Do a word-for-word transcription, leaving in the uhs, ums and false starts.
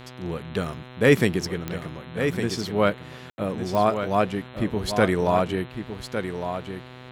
look dumb. They think it's going to make them look dumb. They think this is what uh, lo- logic people who study logic, people who study logic